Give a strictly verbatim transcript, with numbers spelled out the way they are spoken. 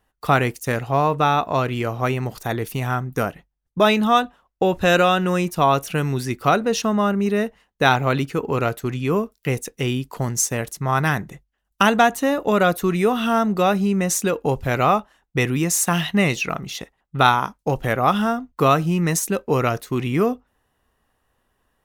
کاراکترها و آریاهای مختلفی هم داره. با این حال اپرا نوعی تئاتر موزیکال به شمار میره، در حالی که اوراتوریو قطعه‌ای کنسرت ماننده. البته اوراتوریو هم گاهی مثل اپرا به روی صحنه اجرا میشه و اپرا هم گاهی مثل اوراتوریو